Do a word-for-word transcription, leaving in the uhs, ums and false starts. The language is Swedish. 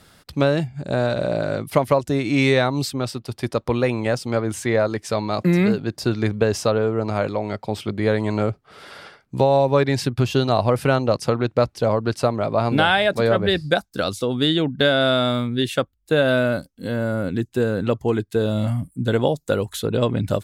mig. Eh, framförallt i E M som jag suttit och tittat på länge, som jag vill se liksom att mm. vi, vi tydligt basar ur den här långa konsolideringen nu. Vad, vad är din syn på Kina? Har det förändrats? Har det blivit bättre? Har det blivit sämre? Vad händer? Nej, jag tror det har blivit bättre. Alltså. Och vi gjorde, vi köpte eh, lite, la på lite derivater också. Det har vi inte haft